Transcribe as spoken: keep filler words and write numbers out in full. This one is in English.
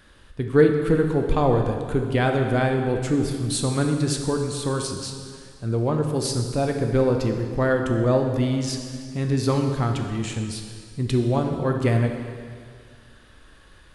The great critical power that could gather valuable truths from so many discordant sources, and the wonderful synthetic ability required to weld these and his own contributions into one organic